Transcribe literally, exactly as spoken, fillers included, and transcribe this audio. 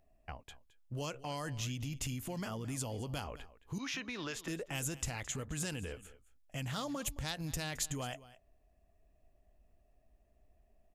What are G D T formalities all about? Who should be listed as a tax representative? And how much patent tax do I